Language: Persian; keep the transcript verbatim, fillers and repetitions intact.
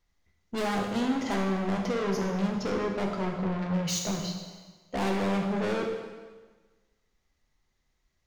یا این تمرینات روزانه‌ای که او با کارکنانش داشت. در راهرو